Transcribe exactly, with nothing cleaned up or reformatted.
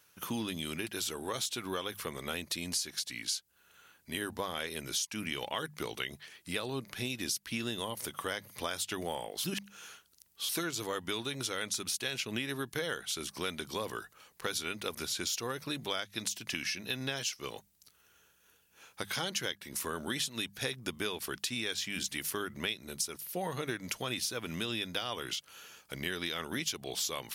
The cooling unit is a rusted relic from the nineteen sixties. Nearby, in the Studio Art Building, yellowed paint is peeling off the cracked plaster walls. Thirds of our buildings are in substantial need of repair, says Glenda Glover, president of this historically black institution in Nashville. A contracting firm recently pegged the bill for T S U's deferred maintenance at four hundred twenty-seven million dollars, a nearly unreachable sum